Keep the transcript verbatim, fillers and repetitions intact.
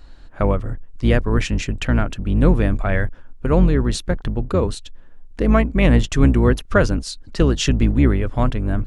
However, the apparition should turn out to be no vampire, but only a respectable ghost. They might manage to endure its presence till it should be weary of haunting them.